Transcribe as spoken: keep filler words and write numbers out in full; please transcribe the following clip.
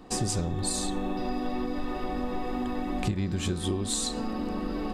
precisamos. Querido Jesus,